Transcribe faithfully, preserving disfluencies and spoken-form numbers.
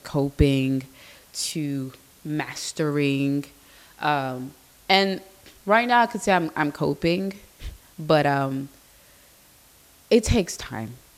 coping to mastering. Um, and right now I could say I'm, I'm coping, but um, it takes time.